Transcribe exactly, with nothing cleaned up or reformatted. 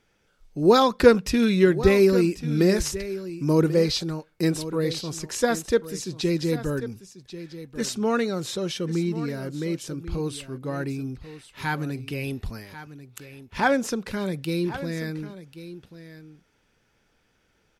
Welcome to your Welcome daily to missed your daily motivational, missed, inspirational motivational, success tip. This is J J Burden. This is J J Burden. This morning on social this media, I made some posts regarding some posts having a game plan. Having a game plan. Having some kind of game plan. Having some kind of game plan